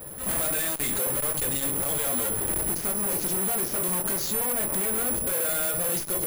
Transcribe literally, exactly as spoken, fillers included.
Padre Enrico, parrocchia di Nove Amore. Questo cellulare è stata un'occasione per, per farvi scoprire